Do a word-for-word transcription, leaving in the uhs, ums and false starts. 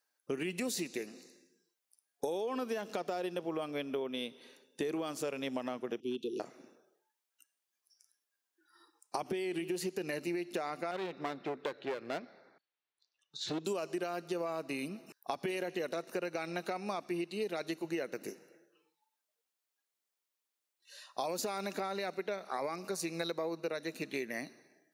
ඍජු සිතෙන් ඕන දෙයක් අතාරින්න පුළුවන් වෙන්න ඕනේ තෙරුවන් සරණේ මනාකොට පිහිටලා. අපේ ඍජු සිත නැති වෙච්ච ආකාරය මම චුට්ටක් කියන්නම්. සුදු අධිරාජ්‍යවාදීන් අපේ රට යටත් කර ගන්නකම්ම අපි හිටියේ රජෙකුගේ යටතේ. අවසාන කාලේ අපිට අවංක සිංහල බෞද්ධ රජෙක් හිටියේ නෑ.